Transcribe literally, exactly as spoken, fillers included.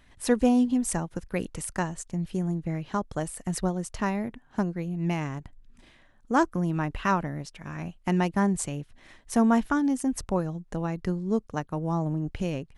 surveying himself with great disgust and feeling very helpless, as well as tired, hungry, and mad. Luckily, my powder is dry and my gun safe, so my fun isn't spoiled, though I do look like a wallowing pig,